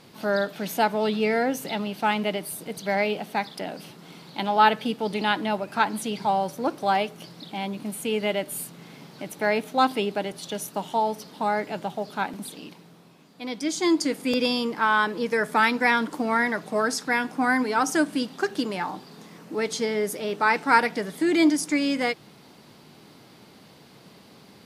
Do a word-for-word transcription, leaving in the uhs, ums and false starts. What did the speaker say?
for, for several years, and we find that it's it's very effective. And a lot of people do not know what cottonseed hulls look like, and you can see that it's it's very fluffy, but it's just the hulls part of the whole cottonseed. In addition to feeding um, either fine ground corn or coarse ground corn, we also feed cookie meal, which is a byproduct of the food industry that